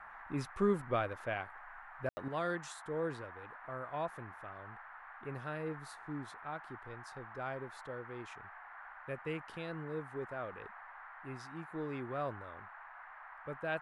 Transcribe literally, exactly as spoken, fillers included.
is proved by the fact that large stores of it are often found in hives whose occupants have died of starvation. That they can live without it is equally well known, but that's